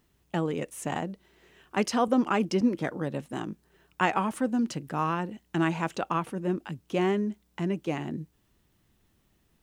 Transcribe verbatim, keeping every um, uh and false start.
Elliot said. I tell them I didn't get rid of them. I offer them to God, and I have to offer them again and again.